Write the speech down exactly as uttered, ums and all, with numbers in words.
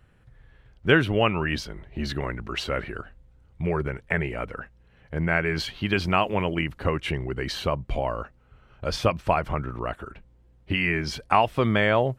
There's one reason he's going to Brissett here, more than any other, and that is he does not want to leave coaching with a subpar, a sub five hundred record. He is alpha male.